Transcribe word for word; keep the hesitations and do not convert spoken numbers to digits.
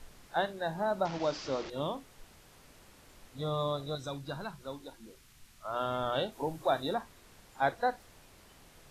annaha bahwasanya nya nya zaujah lah, zaujah dia. Ah, eh, perempuan dia lah. Atat